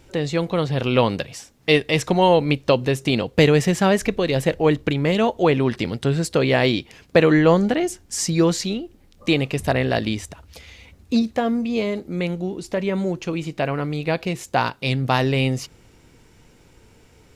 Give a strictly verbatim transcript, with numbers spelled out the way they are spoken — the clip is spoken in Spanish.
atención conocer Londres. Es, es como mi top destino, pero ese sabes que podría ser o el primero o el último, entonces estoy ahí. Pero Londres sí o sí tiene que estar en la lista. Y también me gustaría mucho visitar a una amiga que está en Valencia.